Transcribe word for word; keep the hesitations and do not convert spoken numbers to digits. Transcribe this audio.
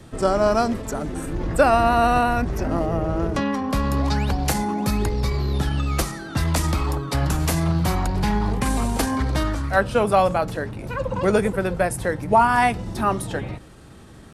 짜라란 짠짠짠. Our show's all about turkey. We're looking for the best turkey. Why Tom's Turkey?